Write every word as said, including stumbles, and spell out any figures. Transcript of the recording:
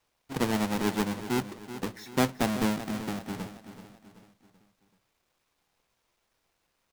Programa de joventut, expert també en cultura.